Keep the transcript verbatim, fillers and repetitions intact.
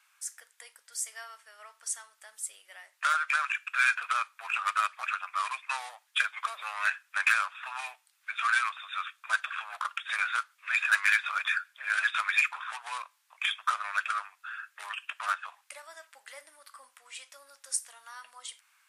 тъй като сега в Европа само там се играе. Аз гледам, че по телевизията да почнаха да дават мачове на Беларус, но честно казвам не, не гледам футбол, изолирал съм се в момента футбол както целия свят, наистина ми липсва вече. Липсва ми всичко в футбола, честно казвам не гледам българското първенство. Трябва да погледнем от към положителната страна, може